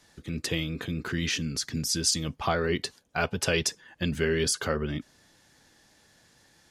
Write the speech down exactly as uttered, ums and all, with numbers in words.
contain concretions consisting of pyrite, apatite, and various carbonate.